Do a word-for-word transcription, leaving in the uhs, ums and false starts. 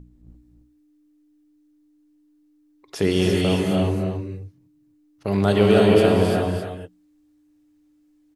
Sí, fue una, fue una lluvia muy fea.